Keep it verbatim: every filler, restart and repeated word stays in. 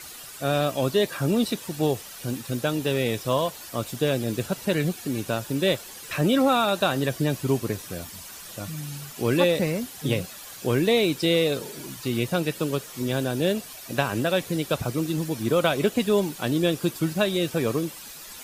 어, 어제 강훈식 후보 전, 전당대회에서 어, 주자였는데 사퇴를 했습니다. 근데 단일화가 아니라 그냥 드롭을 했어요. 그러니까 음, 원래 사퇴? 예 원래 이제, 이제 예상됐던 것 중에 하나는 나 안 나갈 테니까 박용진 후보 밀어라 이렇게 좀 아니면 그 둘 사이에서 여론